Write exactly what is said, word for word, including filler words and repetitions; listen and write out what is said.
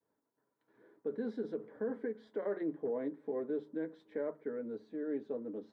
But this is a perfect starting point for this next chapter in the series on the Messiah.